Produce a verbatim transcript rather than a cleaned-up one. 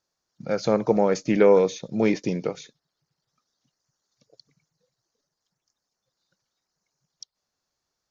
Eh, Son como estilos muy distintos.